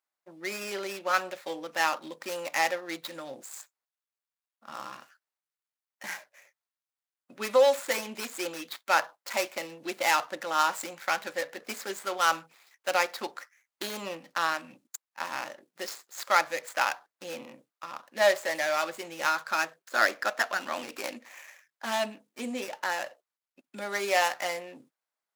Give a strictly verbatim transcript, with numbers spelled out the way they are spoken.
really wonderful about looking at originals. Uh, we've all seen this image, but taken without the glass in front of it. But this was the one that I took in um, uh, the Schreibwerkstatt in, uh, no, so no, I was in the archive. Sorry, got that one wrong again. Um, in the uh, Maria and